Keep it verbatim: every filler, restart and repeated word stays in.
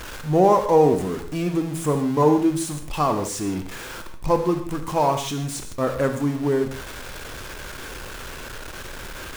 Moreover, even from motives of policy, public precautions are everywhere